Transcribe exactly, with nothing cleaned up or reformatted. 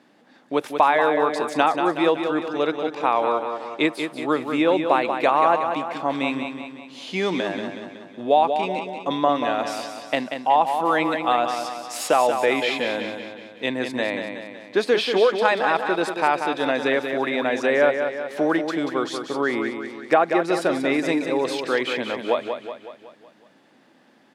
with fireworks. It's not revealed through political power. It's revealed by God becoming human, walking among us, and offering us salvation in his name. Just a short time after this passage in Isaiah forty and Isaiah forty-two, verse three, God gives us an amazing illustration of what